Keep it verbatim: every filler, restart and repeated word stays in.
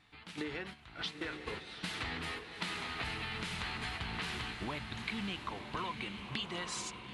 Lehen Aspertos. Webguneko blogen bidez